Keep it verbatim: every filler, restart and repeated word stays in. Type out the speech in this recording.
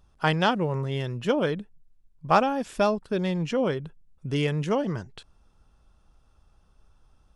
I not only enjoyed, but I felt and enjoyed the enjoyment.